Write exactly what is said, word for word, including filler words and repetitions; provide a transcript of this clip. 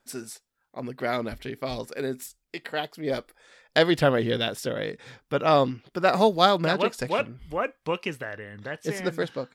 on the ground after he falls, and it's it cracks me up every time I hear that story. But um, but that whole wild magic yeah, what, section. What what book is that in? That's it's in, in the first book.